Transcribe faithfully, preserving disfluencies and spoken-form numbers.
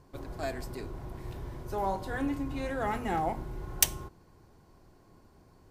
what the platters do. So I'll turn the computer on now.